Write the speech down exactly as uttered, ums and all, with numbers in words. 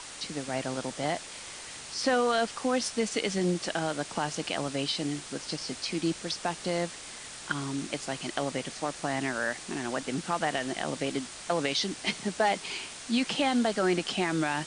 to the right a little bit. So of course this isn't uh, the classic elevation with just a two D perspective. Um, it's like an elevated floor plan, or I don't know what they would call that, an elevated elevation. But you can, by going to camera,